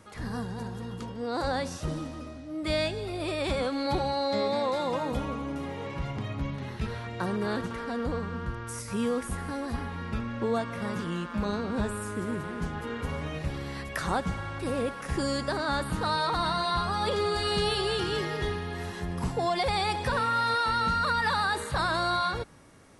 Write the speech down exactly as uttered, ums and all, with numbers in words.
다시 내 몸あなたの強さはわかります勝ってくださいこれから